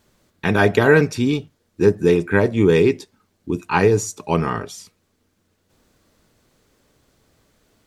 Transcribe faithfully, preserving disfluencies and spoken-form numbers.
And I guarantee that they'll graduate with highest honors.